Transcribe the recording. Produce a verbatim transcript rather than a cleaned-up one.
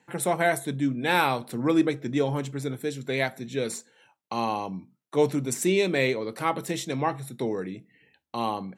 Microsoft has to do now to really make the deal one hundred percent official, they have to just um, go through the C M A or the Competition and Markets Authority, um,